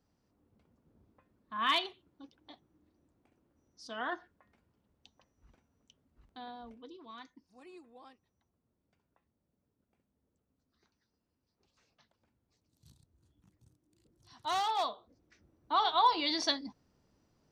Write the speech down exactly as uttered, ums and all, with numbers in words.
Hi? Like, uh, sir? Uh, what do you want? What do you want? Oh! Oh, oh, you're just a...